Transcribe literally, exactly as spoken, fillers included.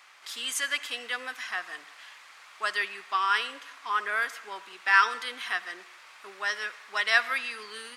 Keys of the kingdom of heaven. Whether you bind on earth will be bound in heaven, and whether, whatever you loose